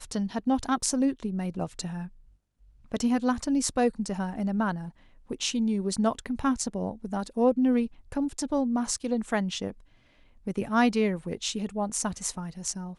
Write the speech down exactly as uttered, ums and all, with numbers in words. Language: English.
Afton had not absolutely made love to her, but he had latterly spoken to her in a manner which she knew was not compatible with that ordinary, comfortable masculine friendship with the idea of which she had once satisfied herself.